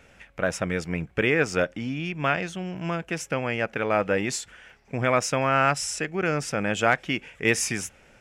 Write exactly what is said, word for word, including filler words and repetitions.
para essa mesma empresa. E mais uma questão aí atrelada a isso com relação à segurança, né? Já que esses